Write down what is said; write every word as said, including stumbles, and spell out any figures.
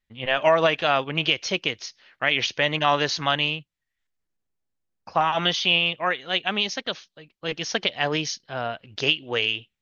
you know, or like uh when you get tickets, right? You're spending all this money, claw machine, or like I mean, it's like a f- like like it's like a, at least uh gateway.